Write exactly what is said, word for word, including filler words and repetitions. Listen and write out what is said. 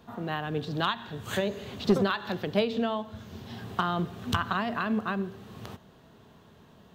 from that. I mean, she's not she's not confrontational. Um, I, I'm I'm